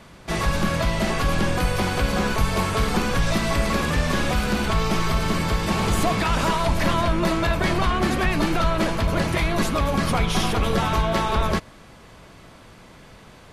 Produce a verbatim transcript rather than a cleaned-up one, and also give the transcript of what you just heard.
Christ should allow